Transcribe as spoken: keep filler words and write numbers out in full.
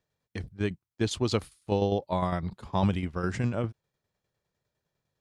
if the this was a full-on comedy version of